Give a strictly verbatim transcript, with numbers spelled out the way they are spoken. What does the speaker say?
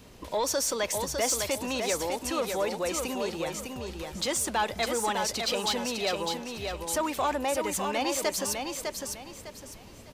Also selects also the best selects fit media role to avoid wasting media. media. Just about everyone has to change a media role. So we've automated as many steps as